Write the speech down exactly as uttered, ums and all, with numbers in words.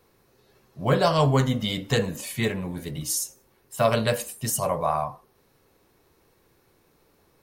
Walaɣ awal i d-yeddan deffir n udlis, taɣlaft tis rebɛa.